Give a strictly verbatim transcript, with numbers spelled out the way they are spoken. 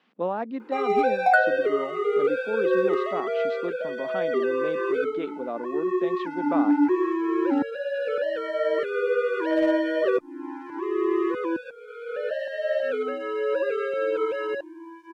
"Well, I get down here," said the girl, and before his wheel stopped, she slid from behind him and made for the gate without a word of thanks or goodbye.